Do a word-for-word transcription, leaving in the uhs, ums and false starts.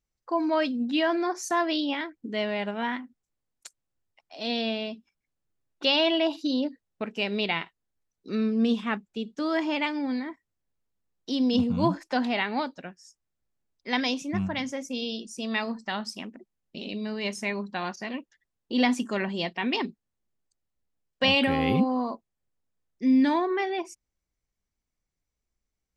Como yo no sabía de verdad eh, qué elegir, porque mira, mm, mis aptitudes eran unas y mis Ujú, gustos eran otros. La medicina mm, forense sí, sí me ha gustado siempre, y me hubiese gustado hacerlo, y la psicología también, ok. pero no me